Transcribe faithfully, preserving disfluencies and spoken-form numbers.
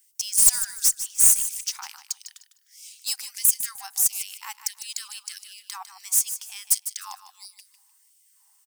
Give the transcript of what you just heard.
deserves a safe childhood. You can visit their website at w w w dot missing kids dot org.